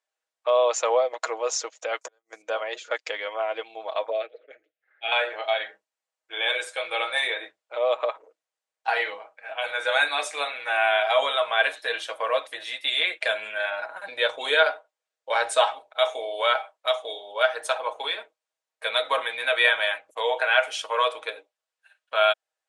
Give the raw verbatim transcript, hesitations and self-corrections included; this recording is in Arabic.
اه سواق ميكروباص وبتاع كلام من ده، معيش فك يا جماعة لموا مع بعض. ايوه ايوه، اللي هي الاسكندرانيه دي. اه ايوه، انا زمان اصلا آه، اول لما عرفت الشفرات في الجي تي اي كان آه، عندي اخويا، واحد صاحب اخو وا- اخو واحد صاحب اخويا كان اكبر مننا بياما يعني، فهو كان عارف الشفرات وكده.